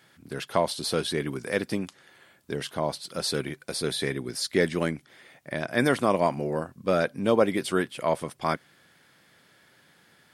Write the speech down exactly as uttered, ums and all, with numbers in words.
There's costs associated with editing. There's costs associated with scheduling. And there's not a lot more, but nobody gets rich off of podcasts.